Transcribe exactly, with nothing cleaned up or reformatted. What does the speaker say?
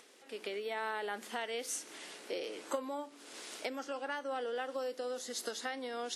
que quería lanzar es eh, cómo hemos logrado a lo largo de todos estos años